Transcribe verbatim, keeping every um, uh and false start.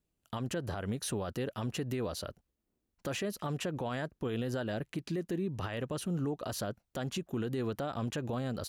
आमच्या धार्मीक सुवातेर आमचे देव आसात. तशेंच आमच्या गोंयांत पळयलें जाल्यार कितले तरी भायर पासून लोक आसात तांची कुलदेवता आमच्या गोंयांत आसता.